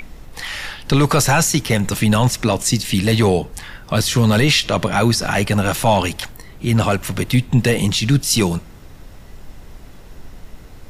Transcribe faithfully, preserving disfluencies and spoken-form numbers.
Der Lukas Hässig kennt den Finanzplatz seit vielen Jahren. Als Journalist, aber auch aus eigener Erfahrung. Innerhalb von bedeutenden Institutionen.